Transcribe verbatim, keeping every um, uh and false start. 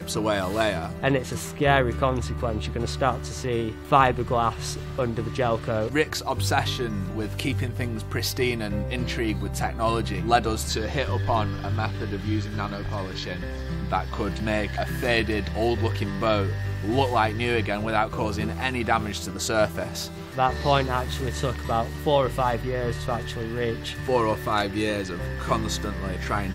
away a layer. And it's a scary consequence. You're going to start to see fiberglass under the gel coat. Rick's obsession with keeping things pristine and intrigue with technology led us to hit upon a method of using nanopolishing that could make a faded, old-looking boat look like new again without causing any damage to the surface. That point actually took about four or five years to actually reach. Four or five years of constantly trying